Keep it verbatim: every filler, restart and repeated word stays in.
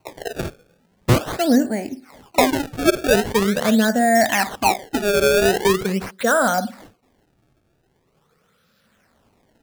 Absolutely. And another aspect of the agent's job